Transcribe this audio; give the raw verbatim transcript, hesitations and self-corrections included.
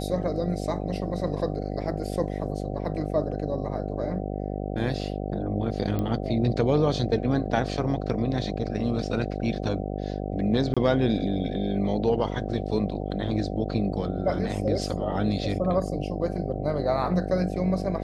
السهرة ده من الساعة اتناشر مثلا لحد لحد الصبح مثلا لحد الفجر كده ولا حاجة، فاهم؟ ماشي، انا موافق، انا معاك فيه. انت برضه عشان تقريبا انت عارف شرم اكتر مني، عشان كده تلاقيني بسألك كتير. طيب بالنسبة بقى لل- لل- للموضوع بقى، حجز الفندق هنحجز بوكينج لا ولا لسه هنحجز لسه تبع عني لسه استنى شركة؟ بس نشوف بقية البرنامج. يعني عندك تالت يوم مثلا